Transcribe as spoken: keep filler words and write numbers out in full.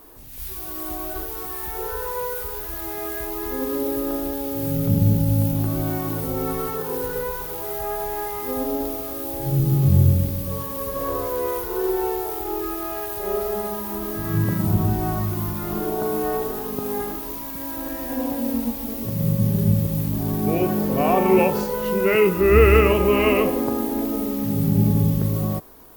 Schnell höre,